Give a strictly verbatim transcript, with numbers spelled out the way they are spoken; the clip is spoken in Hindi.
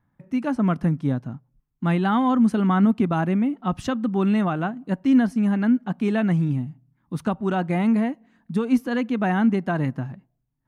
व्यक्ति का समर्थन किया था। महिलाओं और मुसलमानों के बारे में अपशब्द बोलने वाला यति नरसिंहानंद अकेला नहीं है, उसका पूरा गैंग है जो इस तरह के बयान देता रहता है।